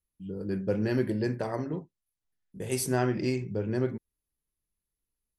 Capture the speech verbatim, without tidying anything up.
للبرنامج اللي انت عامله، بحيث نعمل ايه برنامج